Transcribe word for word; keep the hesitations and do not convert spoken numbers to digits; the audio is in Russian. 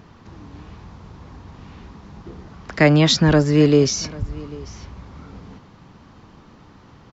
конечно развелись